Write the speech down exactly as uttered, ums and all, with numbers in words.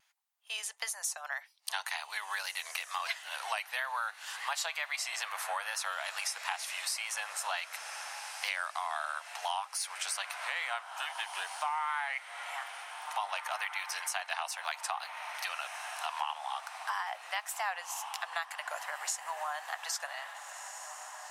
He's a business owner. Okay, we really didn't get most. Like, there were, much like every season before this, or at least the past few seasons, like, there are blocks where it's just like, hey, I'm bye. While, like, other dudes inside the house are, like, talk, doing a, a monologue. Uh, next out is, I'm not going to go through every single one. I'm just going to